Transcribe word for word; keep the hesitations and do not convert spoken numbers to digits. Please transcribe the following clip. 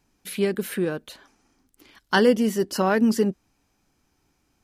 vier geführt. Alle diese Zeugen sind